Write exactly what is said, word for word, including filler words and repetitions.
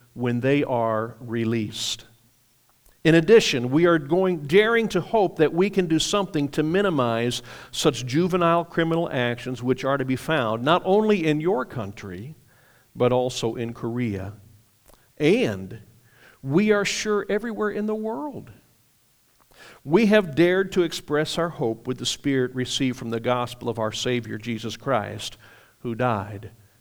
when they are released. In addition, we are going daring to hope that we can do something to minimize such juvenile criminal actions which are to be found not only in your country, but also in Korea. And we are sure everywhere in the world. We have dared to express our hope with the Spirit received from the gospel of our Savior Jesus Christ, who died